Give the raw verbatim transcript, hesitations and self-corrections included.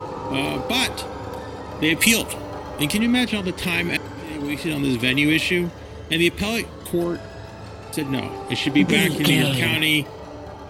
Uh, but they appealed. And can you imagine all the time they wasted on this venue issue? And the appellate court said no. It should be back in New York County.